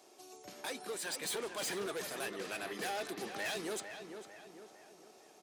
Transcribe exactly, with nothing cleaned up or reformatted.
Hay cosas que solo pasan una vez al año. La Navidad, tu cumpleaños.